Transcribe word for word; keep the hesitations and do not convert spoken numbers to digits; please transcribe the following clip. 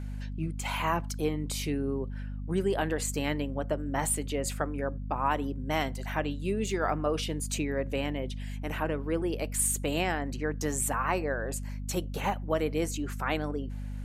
You tapped into really understanding what the messages from your body meant and how to use your emotions to your advantage and how to really expand your desires to get what it is you finally